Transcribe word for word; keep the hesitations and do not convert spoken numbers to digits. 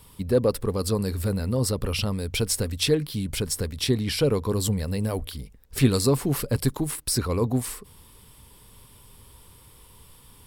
i debat prowadzonych w N N O zapraszamy przedstawicielki i przedstawicieli szeroko rozumianej nauki, filozofów, etyków, psychologów,